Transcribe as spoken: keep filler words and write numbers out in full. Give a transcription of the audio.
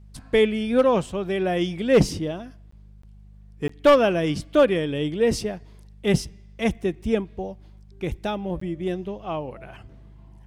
peligroso de la Iglesia, de toda la historia de la Iglesia, es este tiempo que estamos viviendo ahora.